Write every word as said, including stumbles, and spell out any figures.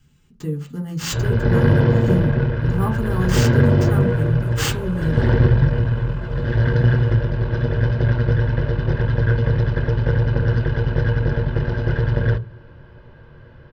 Then they stood moaning within, and half an hour steady trampling, but saw no.